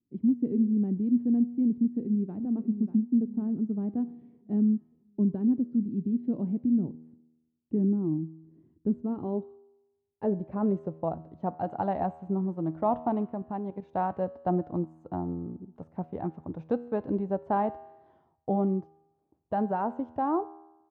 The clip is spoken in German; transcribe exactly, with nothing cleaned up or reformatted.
ich muss ja irgendwie mein Leben finanzieren, ich muss ja irgendwie weitermachen, ich muss Mieten bezahlen und so weiter. Ähm, und dann hattest du die Idee für Oh Happy Notes. Genau. Das war auch, also die kam nicht sofort. Ich habe als allererstes nochmal so eine Crowdfunding-Kampagne gestartet, damit uns ähm, das Café einfach unterstützt wird in dieser Zeit. Und dann saß ich da